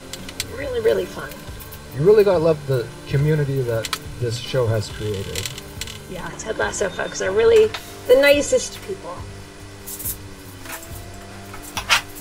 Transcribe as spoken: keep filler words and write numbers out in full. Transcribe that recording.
Really, really fun. You really gotta love the community that this show has created. Yeah, Ted Lasso folks are really the nicest people.